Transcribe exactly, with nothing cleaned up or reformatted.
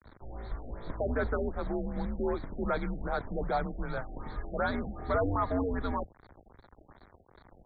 pagdataw sa buong mundo, ito lagi lahat sila gamit nila. Maraming, maraming mga puno ito mga